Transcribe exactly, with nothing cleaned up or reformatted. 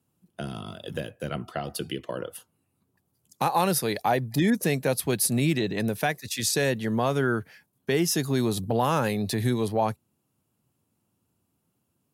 uh, that that I'm proud to be a part of. I, honestly, I do think that's what's needed. And the fact that you said your mother basically was blind to who was walking